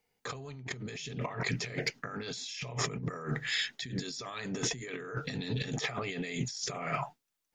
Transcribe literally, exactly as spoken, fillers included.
Cohen commissioned architect Ernest Schaufelberg to design the theatre in an Italianate style.